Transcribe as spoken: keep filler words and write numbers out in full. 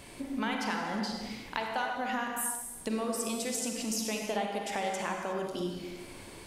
My challenge, I thought perhaps the most interesting constraint that I could try to tackle would be